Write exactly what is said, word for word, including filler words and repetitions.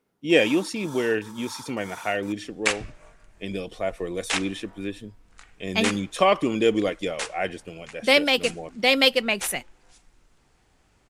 Yeah, you'll see where you'll see somebody in a higher leadership role, and they'll apply for a lesser leadership position, and, and then you talk to them, they'll be like, "Yo, I just don't want that." They make no it. More. They make it make sense.